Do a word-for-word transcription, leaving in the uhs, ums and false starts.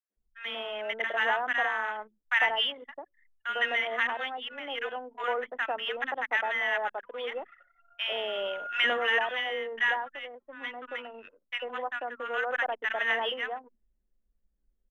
me, me trasladan para, para Guinza, donde me dejaron allí, me dieron golpes también para sacarme de la patrulla. Eh, me doblaron el brazo, en ese momento me, tengo bastante dolor para quitarme la liga.